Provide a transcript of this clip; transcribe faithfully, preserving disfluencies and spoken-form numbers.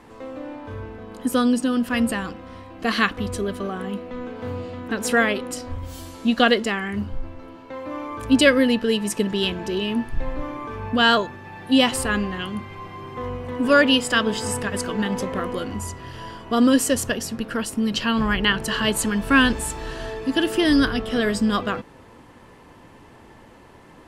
As long as no one finds out, they're happy to live a lie. That's right. You got it, Darren. You don't really believe he's going to be in, do you? Well, yes and no. We've already established this guy's got mental problems. While most suspects would be crossing the channel right now to hide somewhere in France, I've got a feeling that our killer is not that